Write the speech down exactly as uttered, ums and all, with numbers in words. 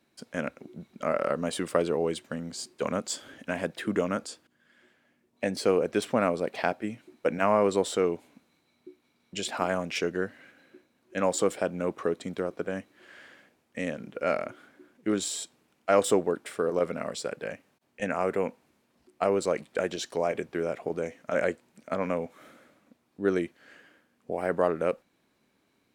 and our, my supervisor always brings donuts, and I had two donuts. And so at this point I was like happy, but now I was also just high on sugar, and also have had no protein throughout the day. And uh, it was, I also worked for eleven hours that day, and I don't, I was like, I just glided through that whole day. I, I, I don't know really why I brought it up,